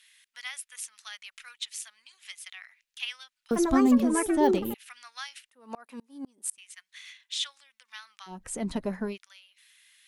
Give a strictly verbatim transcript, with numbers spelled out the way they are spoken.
but as this implied the approach of some new visitor, Caleb, postponing his study from the life to a more convenient season, shouldered the round box and took a hurried leave.